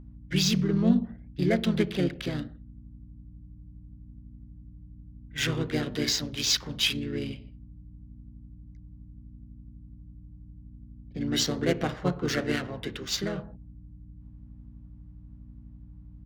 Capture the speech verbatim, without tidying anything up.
Visiblement, il attendait quelqu'un. Je regardais sans discontinuer. Il me semblait parfois que j'avais inventé tout cela.